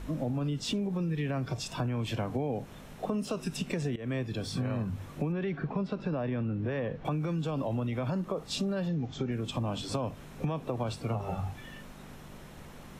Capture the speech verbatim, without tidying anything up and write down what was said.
어머니 친구분들이랑 같이 다녀오시라고 콘서트 티켓을 예매해드렸어요. 음. 오늘이 그 콘서트 날이었는데 방금 전 어머니가 한껏 신나신 목소리로 전화하셔서 고맙다고 하시더라고요. 아.